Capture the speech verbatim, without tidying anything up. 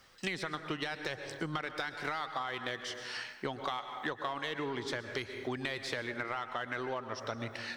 Niin sanottu jäte ymmärretään raaka-aineeksi, jonka, joka on edullisempi kuin neitseellinen raaka-aine luonnosta, niin